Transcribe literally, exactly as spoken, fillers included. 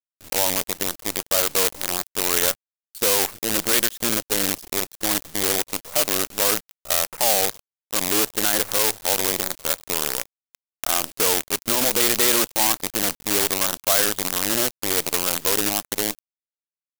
along with the Vancouver Fire Boat in Astoria. So in the greater scheme of things, it's going to be able to cover large uh, calls from Lewiston, Idaho, all the way down to Astoria. Um, so its normal day-to-day response is going to be able to run fires in marinas, be able to run boating accidents,